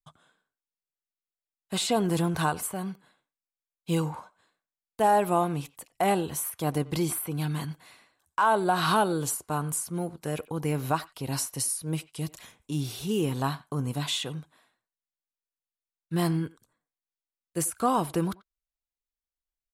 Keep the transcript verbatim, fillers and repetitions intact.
Jag kände runt halsen. Jo, där var mitt älskade Brisingamen. Alla halsbandsmoder och det vackraste smycket i hela universum. Men det skavde mot